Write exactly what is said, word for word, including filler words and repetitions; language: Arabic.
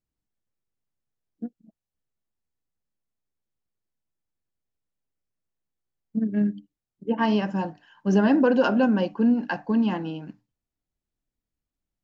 م- م. دي حقيقة فعلا. وزمان برضو قبل ما يكون أكون يعني